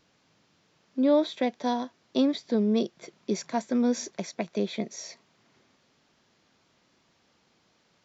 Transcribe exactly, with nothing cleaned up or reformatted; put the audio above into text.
Neostrata aims to meet its customers' expectations